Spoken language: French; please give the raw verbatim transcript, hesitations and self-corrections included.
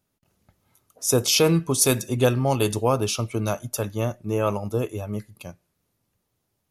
Cette chaîne possède également les droits des championnats italien, néerlandais et américain.